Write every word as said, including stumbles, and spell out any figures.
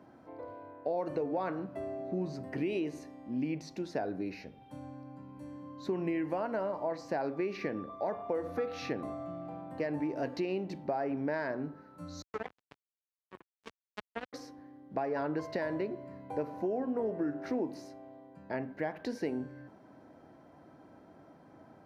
or the one whose grace leads to salvation. So nirvana or salvation or perfection can be attained by man by understanding the Four Noble Truths and practicing